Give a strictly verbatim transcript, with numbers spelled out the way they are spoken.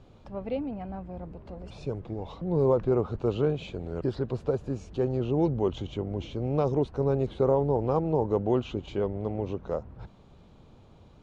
Во времени она выработалась. Всем плохо. Ну, во-первых, это женщины. Если по статистике они живут больше, чем мужчины, нагрузка на них все равно намного больше, чем на мужика.